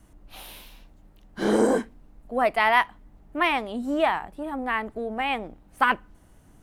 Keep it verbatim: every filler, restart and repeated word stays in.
กูหายใจแล้วแม่งไอ้เหี้ยที่ทำงานกูแม่งสัตว์